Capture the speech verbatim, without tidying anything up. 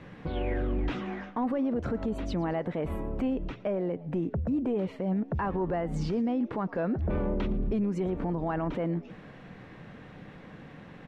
Envoyez votre question à l'adresse t l d i d f m arobase gmail point com et nous y répondrons à l'antenne.